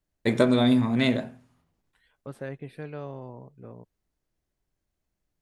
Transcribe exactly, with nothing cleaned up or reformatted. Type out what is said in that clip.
afectando de la misma manera. O sabés que yo lo, lo,